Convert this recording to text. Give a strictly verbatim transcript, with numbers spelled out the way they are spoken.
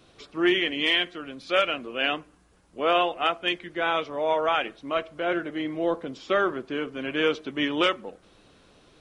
three, and he answered and said unto them, well, I think you guys are all right. It's much better to be more conservative than it is to be liberal.